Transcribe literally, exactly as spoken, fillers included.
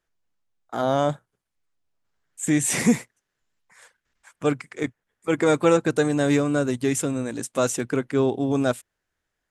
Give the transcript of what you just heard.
Ah, sí, sí, porque, eh, porque me acuerdo que también había una de Jason en el espacio, creo que hu- hubo una